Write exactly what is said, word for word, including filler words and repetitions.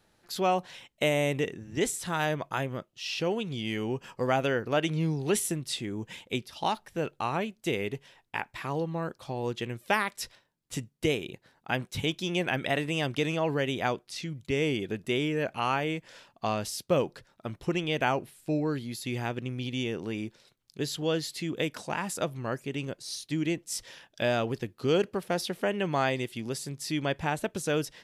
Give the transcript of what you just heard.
Maxwell, and this time I'm showing you, or rather letting you listen to, a talk that I did at Palomar College. And in fact, today I'm taking it, I'm editing, I'm getting all ready out today, the day that I uh, spoke. I'm putting it out for you so you have it immediately. This was to a class of marketing students uh, with a good professor friend of mine. If you listen to my past episodes,